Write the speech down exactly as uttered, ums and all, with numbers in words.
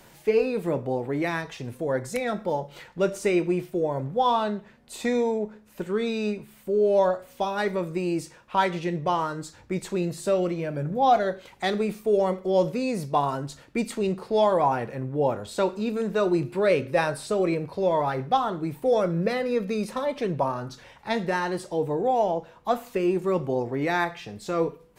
favorable reaction. For example, let's say we form one, two, three, four, five of these hydrogen bonds between sodium and water, and we form all these bonds between chloride and water. So even though we break that sodium chloride bond, we form many of these hydrogen bonds, and that is overall a favorable reaction. So